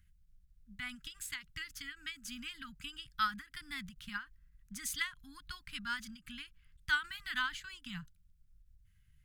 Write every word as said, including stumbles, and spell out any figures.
Banking sector च में जिनें लोकें गी आदर कन्नै दिक्खेआ, जिसलै ओह् धोखेबाज निकले तां में निराश होई गेआ।